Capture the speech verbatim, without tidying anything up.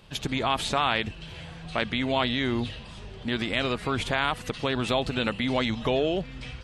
To be offside by B Y U near the end of the first half. The play resulted in a B Y U goal.